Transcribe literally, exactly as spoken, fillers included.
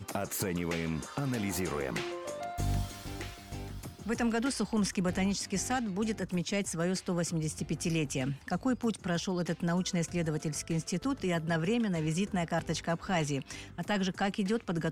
Оцениваем, анализируем. В этом году Сухумский ботанический сад будет отмечать свое сто восьмидесятипятилетие. Какой путь прошел этот научно-исследовательский институт и одновременно визитная карточка Абхазии, а также как идет подготовка